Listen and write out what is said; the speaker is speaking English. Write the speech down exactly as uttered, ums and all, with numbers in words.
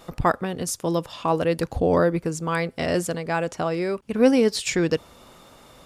apartment is full of holiday decor, because mine is, and I gotta tell you, it really is true that